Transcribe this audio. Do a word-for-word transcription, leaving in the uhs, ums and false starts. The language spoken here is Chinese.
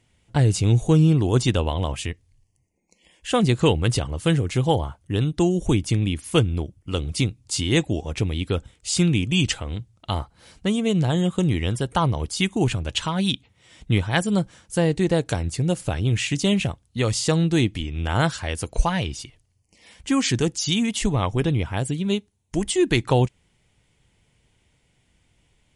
爱情婚姻逻辑的王老师。上节课我们讲了分手之后啊，人都会经历愤怒、冷静、结果这么一个心理历程啊。那因为男人和女人在大脑机构上的差异，女孩子呢在对待感情的反应时间上要相对比男孩子快一些，这就使得急于去挽回的女孩子因为不具备高